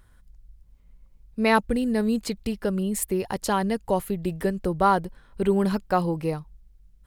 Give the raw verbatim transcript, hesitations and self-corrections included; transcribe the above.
ਮੈਂ ਆਪਣੀ ਨਵੀਂ ਚਿੱਟੀ ਕਮੀਜ਼ 'ਤੇ ਅਚਾਨਕ ਕੌਫੀ ਡਿੱਗਣ ਤੋਂ ਬਾਅਦ ਰੋਣ ਹੱਕਾ ਹੋ ਗਿਆ।